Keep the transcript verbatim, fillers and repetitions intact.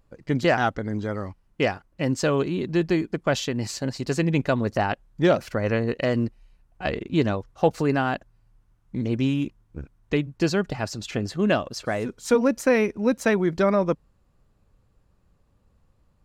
It can just yeah. happen in general. Yeah. And so the, the the question is, does anything come with that yeah. gift, right? And, uh, you know, hopefully not. Maybe they deserve to have some strings. Who knows, right? So, so let's say let's say we've done all the